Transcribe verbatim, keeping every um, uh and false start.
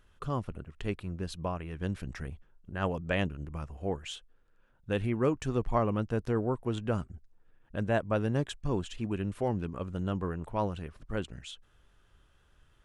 confident of taking this body of infantry, now abandoned by the horse, that he wrote to the Parliament that their work was done, and that by the next post he would inform them of the number and quality of the prisoners.